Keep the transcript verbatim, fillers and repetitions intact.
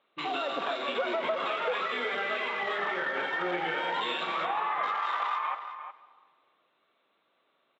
I do, and I like it more here. That's really good.